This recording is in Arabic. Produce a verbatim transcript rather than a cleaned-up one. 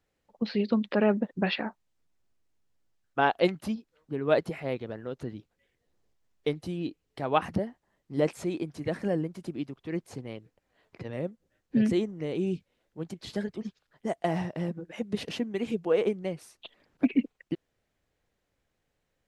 خصوصيتهم بطريقة ب- بشعة. ما انتي دلوقتي حاجة بقى النقطة دي، انتي كواحدة let's say انتي داخلة اللي انتي تبقي دكتورة سنان، تمام؟ مم. فتلاقي ان ايه وانتي بتشتغلي تقولي لا آه آه ما بحبش اشم ريحة بقاق الناس.